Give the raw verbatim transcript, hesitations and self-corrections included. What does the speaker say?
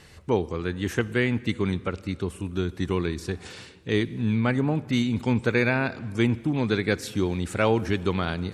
Poco, alle dieci e venti con il partito sud tirolese. Eh, Mario Monti incontrerà ventuno delegazioni fra oggi e domani.